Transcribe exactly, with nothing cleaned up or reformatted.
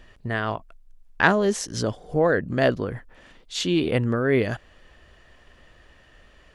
Now, Alice is a horrid meddler. She and Maria